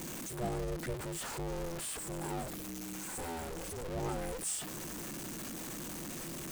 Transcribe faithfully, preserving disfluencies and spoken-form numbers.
Smaller people's schools without uh, warrants.